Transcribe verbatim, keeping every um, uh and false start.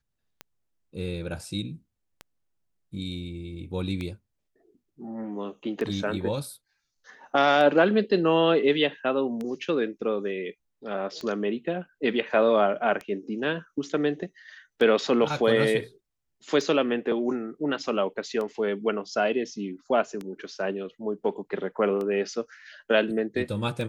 eh, Brasil y Bolivia. Mm, oh, qué ¿Y, y interesante. vos? Ah, realmente no he viajado mucho dentro de ah, Sudamérica. He viajado a, a Argentina justamente, pero solo Ah, fue, ¿conoces? fue solamente un- una sola ocasión, fue Buenos Aires y fue hace muchos años, muy poco que recuerdo de eso ¿Y realmente. tomaste